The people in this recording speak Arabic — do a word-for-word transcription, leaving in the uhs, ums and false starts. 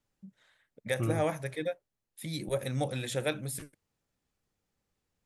جات لها مم. واحده كده، في و- الم... اللي شغال مس-